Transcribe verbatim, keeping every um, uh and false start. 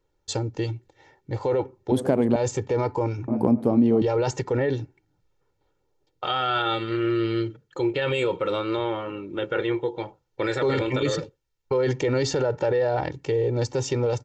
Santi. Mejor Busca arreglar este tema con, con tu amigo. ¿Ya hablaste con él? Ah, mm, ¿con qué amigo? Perdón, no, me perdí un poco con esa Con el que pregunta, no la hizo, verdad. con el que no hizo la tarea, el que no está haciendo las